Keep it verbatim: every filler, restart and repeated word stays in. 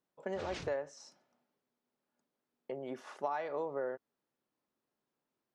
Open it like this, and you fly over